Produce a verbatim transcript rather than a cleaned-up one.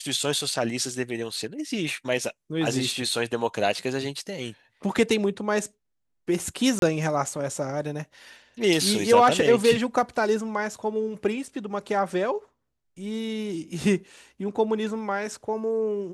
instituições socialistas deveriam ser. Não existe, mas a- Não as existe. instituições democráticas a gente tem. Porque tem muito mais pesquisa em relação a essa área, né? Isso, E eu acho, eu exatamente. vejo o capitalismo mais como um príncipe do Maquiavel e, e, e um comunismo mais como um,